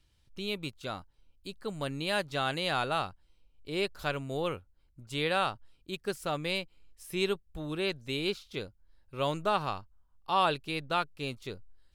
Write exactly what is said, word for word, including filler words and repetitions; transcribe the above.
जातियें बिच्चा इक मन्नेआ जाने आह्‌ला एह् खरमोर, जेह्‌ड़ा इक समें सिर पूरे देश च रौंह्‌दा हा, हाल के द्हाकें च